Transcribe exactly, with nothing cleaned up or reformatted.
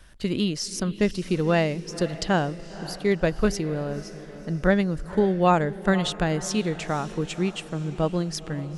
To the east, some fifty feet away, stood a tub, obscured by pussy willows, and brimming with cool water furnished by a cedar trough which reached from the bubbling spring.